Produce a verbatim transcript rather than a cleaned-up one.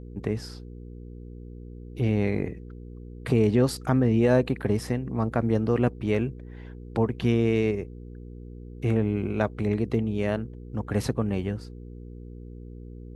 eh, que ellos a medida de que crecen van cambiando la piel porque el- la piel que tenían no crece con ellos.